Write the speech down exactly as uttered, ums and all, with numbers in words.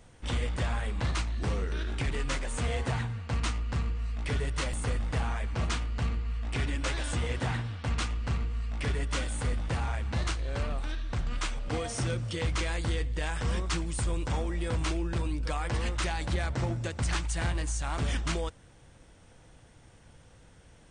개가 예다 두 손 올려 물론 걸 다이아보다 탄탄한 삶